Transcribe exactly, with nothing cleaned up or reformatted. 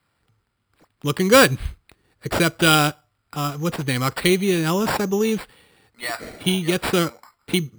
looking good. Except, uh, uh, what's his name? Octavian Ellis, I believe. Yeah. He gets a he